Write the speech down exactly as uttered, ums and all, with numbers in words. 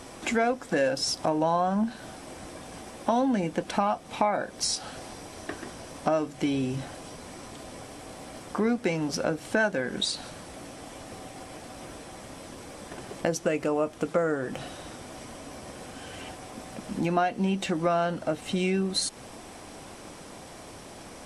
stroke this along only the top parts of the groupings of feathers as they go up the bird. You might need to run a few